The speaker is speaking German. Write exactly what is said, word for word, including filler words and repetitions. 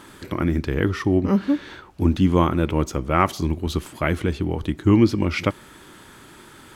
noch eine hinterhergeschoben. Mhm. Und die war an der Deutzer Werft, so eine große Freifläche, wo auch die Kirmes immer statt.